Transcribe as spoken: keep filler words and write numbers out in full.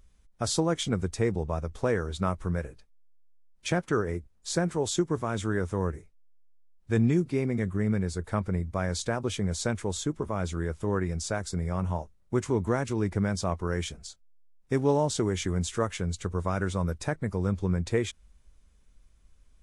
A selection of the table by the player is not permitted. Chapter eight, Central Supervisory Authority. The new gaming agreement is accompanied by establishing a central supervisory authority in Saxony-Anhalt, which will gradually commence operations. It will also issue instructions to providers on the technical implementation